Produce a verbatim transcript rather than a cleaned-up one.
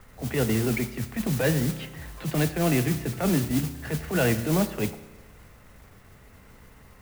Accomplir des objectifs plutôt basiques, tout en nettoyant les rues de cette fameuse ville, Redfall arrive demain sur les